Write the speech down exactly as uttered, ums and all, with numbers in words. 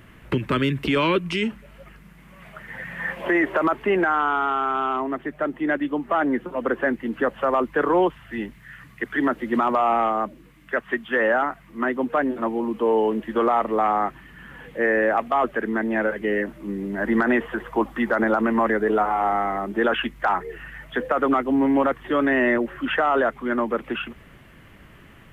Appuntamenti oggi? Sì, stamattina una settantina di compagni sono presenti in piazza Walter Rossi, che prima si chiamava piazza Egea, ma i compagni hanno voluto intitolarla eh, a Walter in maniera che mh, rimanesse scolpita nella memoria della, della città. C'è stata una commemorazione ufficiale a cui hanno partecipato